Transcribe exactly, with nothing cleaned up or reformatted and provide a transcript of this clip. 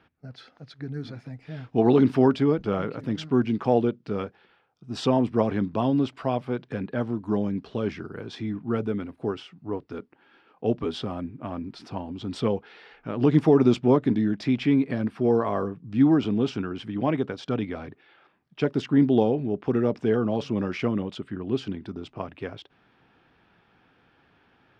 That's that's good news, I think. Yeah. Well, we're looking forward to it. Uh, I think Spurgeon called it, uh, the Psalms brought him boundless profit and ever-growing pleasure as he read them and, of course, wrote that opus on, on Psalms. And so uh, looking forward to this book and to your teaching. And for our viewers and listeners, if you want to get that study guide, check the screen below. We'll put it up there and also in our show notes if you're listening to this podcast.